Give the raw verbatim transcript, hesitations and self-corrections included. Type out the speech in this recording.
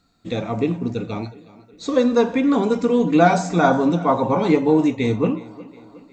அப்படின்னு கொடுத்துருக்காங்க. ஸோ இந்த பின்னை வந்து த்ரூ கிளாஸ் ஸ்லாப் வந்து பார்க்க போகிறோம். எபோவ் தி டேபிள்